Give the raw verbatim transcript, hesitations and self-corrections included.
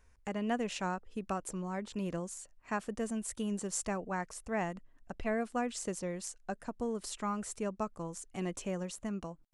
At another shop, he bought some large needles, half a dozen skeins of stout waxed thread, a pair of large scissors, a couple of strong steel buckles, and a tailor's thimble.